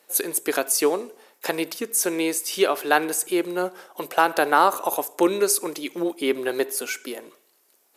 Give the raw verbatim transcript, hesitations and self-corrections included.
zur Inspiration, kandidiert zunächst hier auf Landesebene und plant danach auch auf Bundes- und E U-Ebene mitzuspielen.